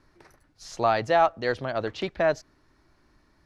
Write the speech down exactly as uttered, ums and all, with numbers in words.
slides out. There's my other cheek pads.